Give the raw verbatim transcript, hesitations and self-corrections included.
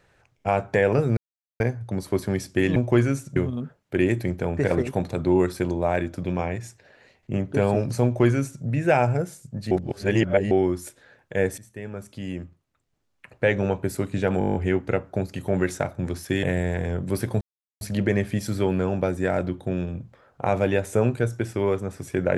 a tela, né? Como se fosse um espelho, com Sim. coisas eu, Uhum. preto, então tela de Perfeito. computador, celular e tudo mais. Então, Perfeito. são coisas bizarras de robôs, ali, robôs, é, sistemas que pegam uma pessoa que já morreu para conseguir conversar com você, é, você conseguir benefícios ou não baseado com a avaliação que as pessoas na sociedade